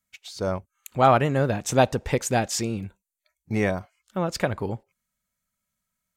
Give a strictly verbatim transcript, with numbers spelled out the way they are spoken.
So wow, I didn't know that. So that depicts that scene. Yeah. Oh, that's kind of cool.